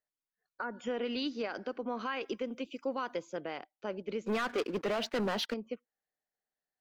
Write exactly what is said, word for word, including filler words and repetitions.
Адже релігія допомагає ідентифікувати себе та відрізняти від решти мешканців